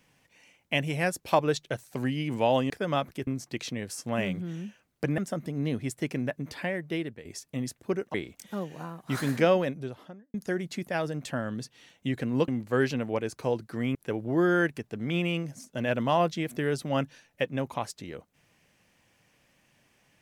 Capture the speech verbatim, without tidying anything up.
And he has published a three-volume, look them up, Gittins Dictionary of Slang. Mm-hmm. But now something new. He's taken that entire database and he's put it free. Oh, wow. You can go and there's one hundred thirty-two thousand terms. You can look at a version of what is called green, the word, get the meaning, an etymology if there is one, at no cost to you.